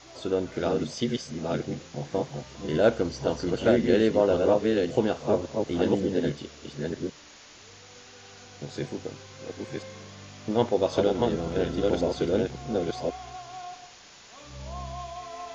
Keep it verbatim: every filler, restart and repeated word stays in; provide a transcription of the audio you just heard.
se donne que la reine de Sirius disparaît, enfin. Et là, comme c'était un peu motivé, il est allé voir la Varvé la première fois, et il a mis une pénalité. Donc c'est fou, quoi. Il a tout fait. Non, pour Barcelone, il y a un pénalité pour Barcelone. Non, je serai.